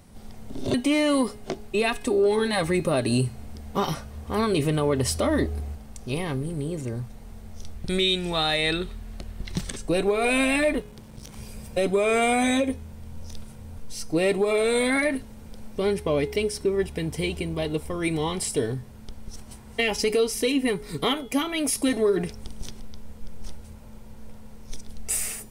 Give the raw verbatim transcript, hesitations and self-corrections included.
What to do? You have to warn everybody. Uh, I don't even know where to start. Yeah, me neither. Meanwhile, Squidward! Squidward! Squidward! SpongeBob, I think Squidward's been taken by the furry monster. I have to go save him. I'm coming, Squidward!